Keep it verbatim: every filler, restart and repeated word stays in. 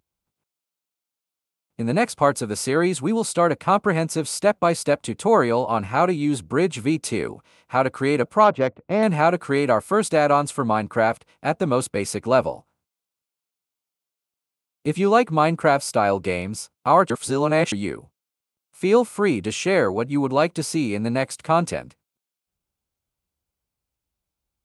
In the next parts of the series, we will start a comprehensive step-by-step tutorial on how to use Bridge V two, how to create a project, and how to create our first add-ons for Minecraft at the most basic level. If you like Minecraft-style games, our for you. Feel free to share what you would like to see in the next content.